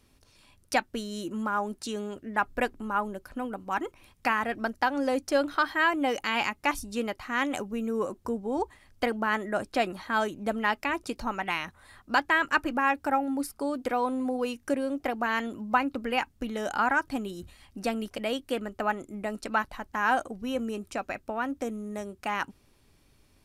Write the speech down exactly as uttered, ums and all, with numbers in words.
จับปีเมาจึงดับปรึกเมาในขนมดำบอนการรถบรรทุกเลยเชิงห่อห้าวในไออากาศยินทานวินูกูบูตระบานโดยจันหายดำนาการจิตธรรมดาบัตามอภิบาลกรงมุสกูโดรนมวยเครื่องตระบานบันตุเละปิเลอรัฐนียังนี้ก็ได้เกณฑ์บรรทวันดังจะบาทาตาเวียเมียนจอบไปป้อนตื่นหนึ่งกา